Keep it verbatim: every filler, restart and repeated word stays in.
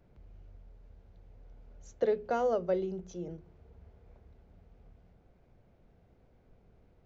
стрыкало валентин